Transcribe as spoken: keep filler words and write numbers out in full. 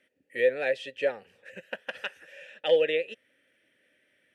原来是这样啊！我连